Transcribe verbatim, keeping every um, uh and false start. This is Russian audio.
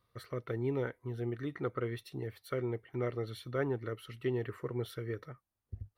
Посла Танина незамедлительно провести неофициальное пленарное заседание для обсуждения реформы Совета.